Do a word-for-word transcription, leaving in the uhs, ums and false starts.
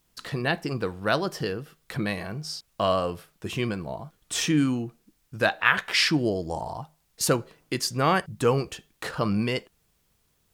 connecting the relative commands of the human law to the actual law. So it's not don't commit